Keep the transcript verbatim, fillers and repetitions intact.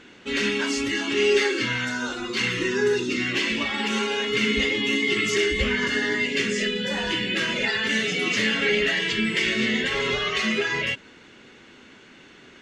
I still be in love with who you are. And it's a lie, it's a lie, my eyes tell me that you're feeling alright.